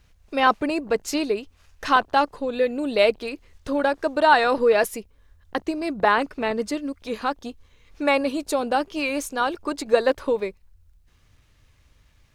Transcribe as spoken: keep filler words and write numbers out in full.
ਮੈਂ ਆਪਣੀ ਬੱਚੀ ਲਈ ਖਾਤਾ ਖੋਲ੍ਹਣ ਨੂੰ ਲੈ ਕੇ ਥੋੜ੍ਹਾ ਘਬਰਾਇਆ ਹੋਇਆ ਸੀ ਅਤੇ ਮੈਂ ਬੈਂਕ ਮੈਨੇਜਰ ਨੂੰ ਕਿਹਾ ਕੀ ਮੈਂ ਨਹੀਂ ਚਾਹੁੰਦਾ ਕੀ ਇਸ ਨਾਲ ਕੁੱਝ ਗਲਤ ਹੋਵੇ।